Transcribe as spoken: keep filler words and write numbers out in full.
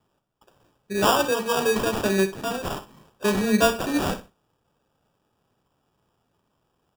Là, je vois déjà ce médecin, je vous assure,